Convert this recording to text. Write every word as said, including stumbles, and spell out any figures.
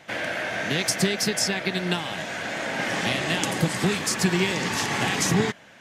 Nix takes it second and nine. And now completes to the edge. That's